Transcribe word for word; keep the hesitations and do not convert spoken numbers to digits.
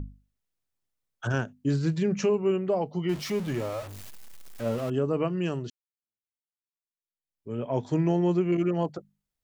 He, izlediğim çoğu bölümde Aku geçiyordu ya. Ya, ya da ben mi yanlış? Böyle Aku'nun olmadığı bir bölüm hatır